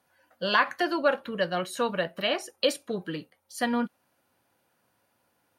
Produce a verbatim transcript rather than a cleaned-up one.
L'acte d'obertura del sobre tres és públic, s'anunciarà.